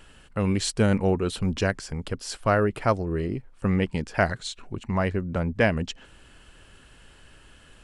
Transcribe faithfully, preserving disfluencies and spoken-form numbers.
Only stern orders from Jackson kept his fiery cavalry from making attacks which might have done damage.